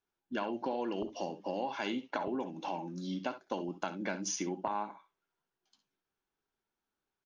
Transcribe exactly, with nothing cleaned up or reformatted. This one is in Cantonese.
有個老婆婆喺九龍塘義德道等緊小巴